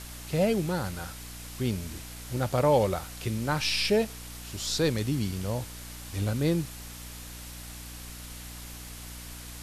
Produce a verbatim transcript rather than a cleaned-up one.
che è umana. Quindi una parola che nasce su seme divino nella mente